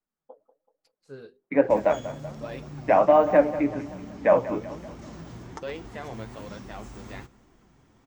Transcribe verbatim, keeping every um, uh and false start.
是一个手掌，对，小到像就是脚趾，对，像我们手的脚趾这样。